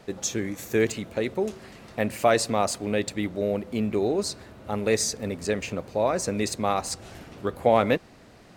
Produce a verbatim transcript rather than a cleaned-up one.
To thirty people, and face masks will need to be worn indoors unless an exemption applies, and this mask requirement